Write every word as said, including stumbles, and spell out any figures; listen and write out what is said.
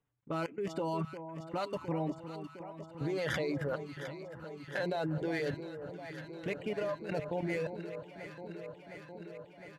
Maar nu is door plattegrond weergeven. En dan doe je het klikje erop en dan kom je